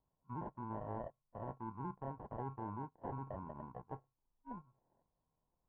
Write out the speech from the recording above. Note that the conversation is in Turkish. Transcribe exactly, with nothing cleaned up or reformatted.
Metne, evliyken sahip olduğu kendi anlamındadır.